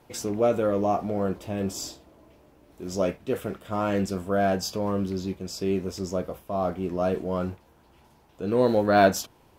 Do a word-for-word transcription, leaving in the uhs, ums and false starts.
makes the weather a lot more intense. There's like different kinds of rad storms, as you can see. This is like a foggy light one. The normal rad storm